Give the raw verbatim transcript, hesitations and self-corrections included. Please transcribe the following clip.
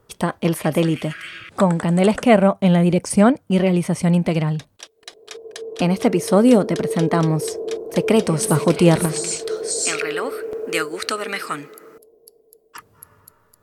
Está El Satélite, con Candela Esquerro en la dirección y realización integral. En este episodio te presentamos Secretos bajo tierra. El reloj de Augusto Bermejón.